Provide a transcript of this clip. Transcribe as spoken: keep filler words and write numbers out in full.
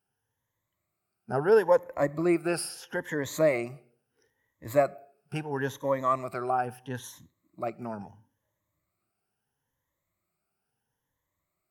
Now, really what I believe this scripture is saying is that people were just going on with their life just like normal.